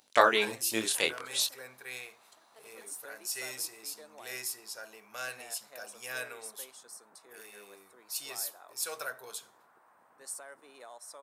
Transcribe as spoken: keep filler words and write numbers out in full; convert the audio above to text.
starting newspapers. Franceses, ingleses, alemanes, italianos, eh, sí es, es otra cosa.